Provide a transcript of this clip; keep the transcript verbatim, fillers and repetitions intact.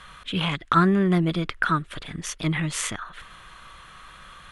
She had unlimited confidence in herself.